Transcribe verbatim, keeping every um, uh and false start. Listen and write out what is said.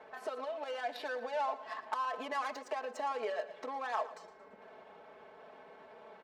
Absolutely, I sure will. Uh, you know, I just got to tell you, throughout